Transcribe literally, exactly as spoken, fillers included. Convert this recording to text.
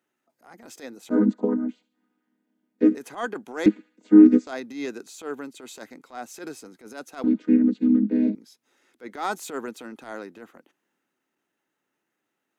I got to stay in the servants' quarters. It's hard to break through this idea that servants are second-class citizens, because that's how we treat them as human beings. But God's servants are entirely different.